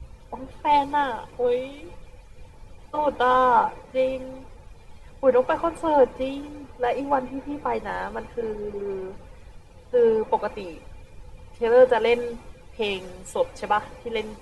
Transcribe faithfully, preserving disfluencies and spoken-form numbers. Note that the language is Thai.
โอ้ยแฟนอ่ะโอ้ยสุดอ่ะจริงอุ๋ยต้องไปคอนเสิร์ตจริงและอีกวันที่พี่ไปนะมันคือคือปกติเทเลอร์จะเล่นเพลงสดใช่ปะที่เล่น